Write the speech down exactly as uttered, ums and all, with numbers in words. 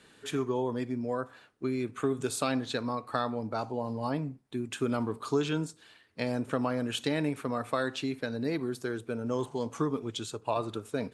two ago or maybe more, we approved the signage at Mount Carmel and Babylon line due to a number of collisions. And from my understanding from our fire chief and the neighbors, there's been a noticeable improvement, which is a positive thing.